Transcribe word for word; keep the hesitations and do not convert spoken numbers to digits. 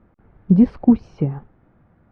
Дискуссия.